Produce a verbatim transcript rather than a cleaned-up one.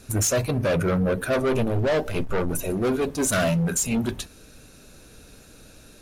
the second bedroom were covered in a wallpaper with a livid design that seemed to